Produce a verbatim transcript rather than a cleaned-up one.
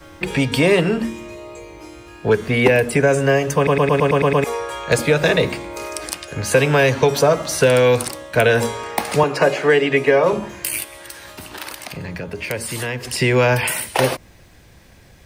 Begin with the uh, two thousand nine twenty twenty twenty twenty twenty S P Authentic. I'm setting my hopes up, so got a one touch ready to go. And I got the trusty knife to uh, get